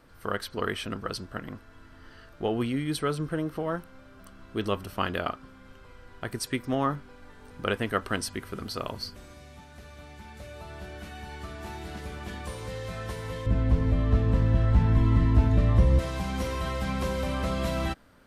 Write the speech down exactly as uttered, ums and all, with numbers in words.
for exploration of resin printing. What will you use resin printing for? We'd love to find out. I could speak more, but I think our prints speak for themselves.